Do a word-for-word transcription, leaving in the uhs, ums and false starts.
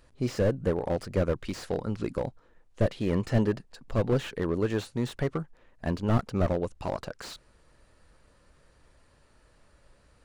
He said they were altogether peaceful and legal, that he intended to publish a religious newspaper and not to meddle with politics.